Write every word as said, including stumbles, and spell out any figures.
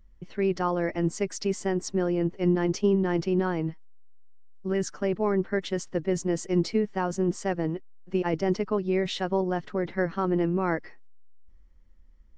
three dollars and sixty cents millionth in nineteen ninety-nine. Liz Claiborne purchased the business in two thousand seven, the identical year Shovel left word her homonym mark.